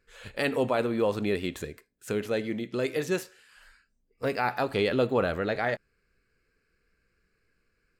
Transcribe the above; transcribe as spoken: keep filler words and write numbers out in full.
And oh, by the way, you also need a heat sink. So it's like you need, like, it's just, like, I, okay, look, whatever. Like, I,